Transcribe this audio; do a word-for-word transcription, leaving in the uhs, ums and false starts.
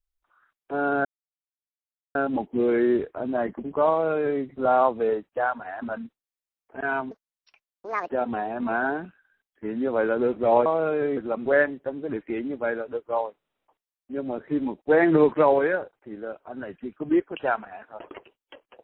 à, một người ở này cũng có lo về cha mẹ mình, thấy không? Lo cha mẹ mà thì như vậy là được rồi, làm quen trong cái điều kiện như vậy là được rồi. Nhưng mà khi mà quen được rồi á thì là anh này chỉ có biết có cha mẹ thôi,